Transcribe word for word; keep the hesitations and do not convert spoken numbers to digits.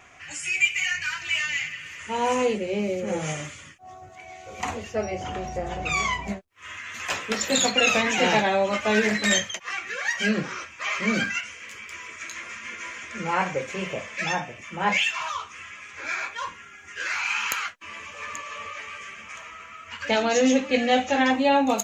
उसी ने तेरा नाम लिया है। हाय रे सब इसके चाहे इसके कपड़े पहन के करा होगा तभी इसमें हम्म हम्म मार दे ठीक है मार दे मार क्या हमारे किडनैप करा दिया होगा।